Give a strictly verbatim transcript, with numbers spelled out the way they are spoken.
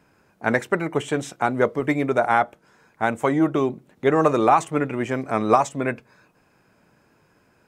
unexpected questions, and we are putting into the app, and for you to get on to the last minute revision and last minute